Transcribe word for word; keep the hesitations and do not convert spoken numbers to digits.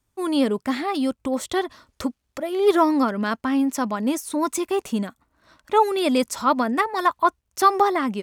उनीहरूकहाँ यो टोस्टर थुप्रै रङहरूमा पाइन्छ भन्ने सोचेकै थिइनँ र उनीहरूले छ भन्दा मलाई अचम्भ लाग्यो।